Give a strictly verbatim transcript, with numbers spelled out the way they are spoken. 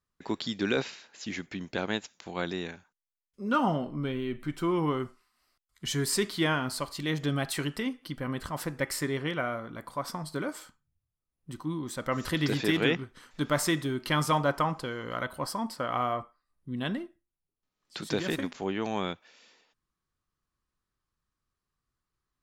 coquille de l'œuf, si je puis me permettre, pour aller... Euh... Non, mais plutôt... Euh, je sais qu'il y a un sortilège de maturité qui permettrait en fait d'accélérer la, la croissance de l'œuf. Du coup, ça permettrait d'éviter de, de passer de quinze ans d'attente à la croissance à une année. Tout à fait, fait, nous pourrions... Euh...